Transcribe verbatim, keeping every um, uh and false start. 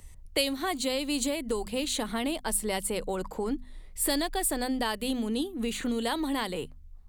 तेंव्हा जयविजय दोघे शहाणे असल्याचे ओळखून सनकसनंदादी मुनी विष्णूला म्हणाले.